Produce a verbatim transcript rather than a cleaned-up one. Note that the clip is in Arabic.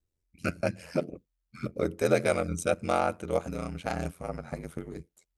قلت لك انا من ساعه ما قعدت لوحدي، انا مش عارف اعمل حاجه في البيت.